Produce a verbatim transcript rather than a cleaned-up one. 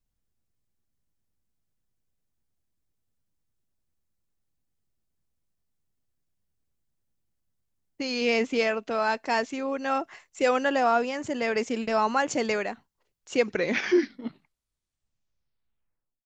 Sí, es cierto. Acá si uno, si a uno le va bien, celebre. Si le va mal, celebra. Siempre.